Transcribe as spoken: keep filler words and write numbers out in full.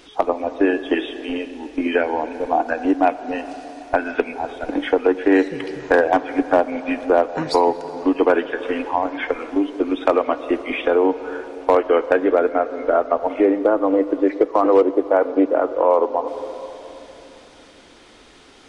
سلامت جسمی، روحی، روانی و معنوی مردم عزیزمون هستن. انشالله که همچون که فرمودید و با روز و برکت اینها انشالله روز به روز سلامتی بیشتر و پایدارتری برای مردم در مقام بیاریم. برنامه پزشک خانواده که فرمودید از آرمان